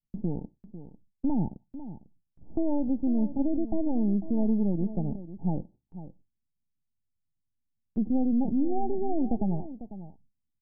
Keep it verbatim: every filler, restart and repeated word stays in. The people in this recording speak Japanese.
そう。まあ、まあ、そうですね。それで多分いち割ぐらいでしたね。はい。はい。いち割も、に割ぐらいいたかな。